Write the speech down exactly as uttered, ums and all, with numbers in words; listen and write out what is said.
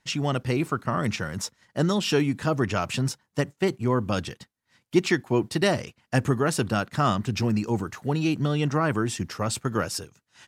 you want to pay for car insurance, and they'll show you coverage options that fit your budget. Get your quote today at Progressive dot com to join the over twenty-eight million drivers who trust Progressive.